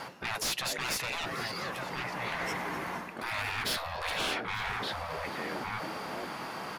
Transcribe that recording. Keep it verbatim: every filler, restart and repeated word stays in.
That's just my statement. I absolutely, I absolutely do.